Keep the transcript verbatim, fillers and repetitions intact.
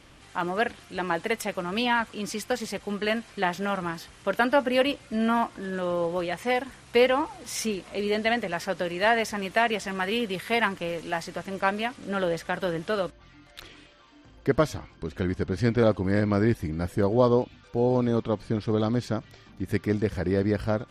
a mover la maltrecha economía, insisto, si se cumplen las normas. Por tanto, a priori no lo voy a hacer, pero si evidentemente las autoridades sanitarias en Madrid dijeran que la situación cambia, no lo descarto del todo. ¿Qué pasa? Pues que el vicepresidente de la Comunidad de Madrid, Ignacio Aguado, pone otra opción sobre la mesa. Dice que él dejaría viajar